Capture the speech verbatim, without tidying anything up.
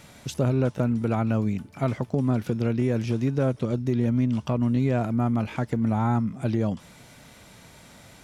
مستهلة بالعناوين. الحكومة الفيدرالية الجديدة تؤدي اليمين القانونية أمام الحاكم العام اليوم.